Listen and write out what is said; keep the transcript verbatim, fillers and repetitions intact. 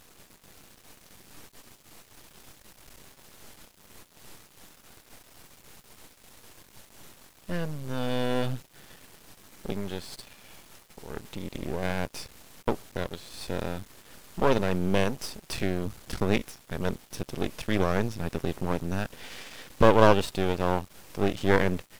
And uh, we can just or D D that. Oh, that was uh, more than I meant to delete. I meant to delete three lines, and I deleted more than that. But what I'll just do is I'll delete here, and